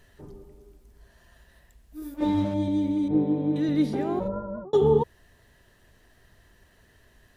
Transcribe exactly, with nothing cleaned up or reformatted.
Will you